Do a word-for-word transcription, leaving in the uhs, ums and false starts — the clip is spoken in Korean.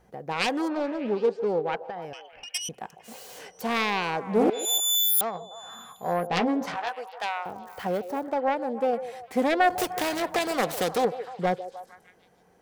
나누면은 요것도 왔다예요. 자, 노 어, 나는 잘하고 있다. 다이어트 한다고 하는데 드라마틱한 효과는 없어도 몇